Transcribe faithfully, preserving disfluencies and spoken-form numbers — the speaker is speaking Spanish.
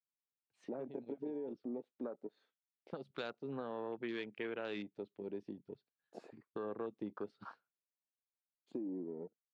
Sí, La gente prefirió los los platos. los platos no viven quebraditos, pobrecitos, Sí, todos roticos. sí, güey.